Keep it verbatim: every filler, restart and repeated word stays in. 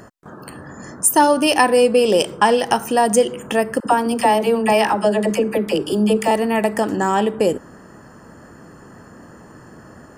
Saudi അറേബ്യയിലെ അൽ അഫ്ലാജിൽ truck പാഞ്ഞ് കയറിയുണ്ടായ അപകടത്തിൽപ്പെട്ട് ഇന്ത്യക്കാരനടക്കം നാലു പേർ